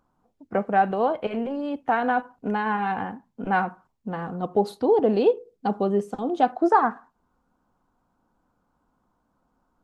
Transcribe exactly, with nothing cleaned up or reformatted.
O procurador, ele está na, na, na, na, na postura ali, na posição de acusar.